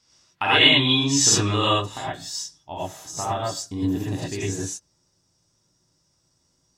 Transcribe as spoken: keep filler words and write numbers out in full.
Are there any similar types of startups in the fintech spaces?